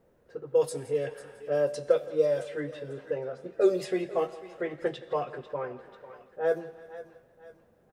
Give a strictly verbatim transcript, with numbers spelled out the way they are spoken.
to the bottom here uh, to duct the air through to the thing. That's the only three D, part, three D printed part I could find. Um,